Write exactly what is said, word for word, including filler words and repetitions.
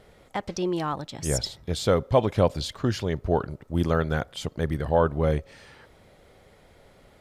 epidemiologist. Yes. yes. So public health is crucially important. We learned that maybe the hard way.